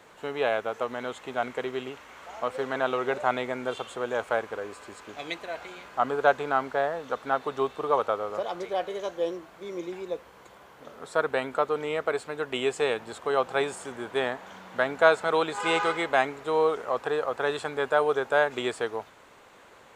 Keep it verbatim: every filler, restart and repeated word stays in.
उसमें भी आया था, तब मैंने उसकी जानकारी भी ली और फिर मैंने अलोरगढ़ थाने के अंदर सबसे पहले एफ आई आर कराई इस चीज़ की। अमित राठी है? अमित राठी नाम का है, अपने आप को जोधपुर का बताता था। सर अमित राठी के साथ बैंक भी मिली हुई लग... सर बैंक का तो नहीं है, पर इसमें जो डी एस ए है जिसको ये ऑथराइज देते हैं, बैंक का इसमें रोल इसलिए है क्योंकि बैंक जो ऑथराइजेशन देता है वो देता है डी एस ए को।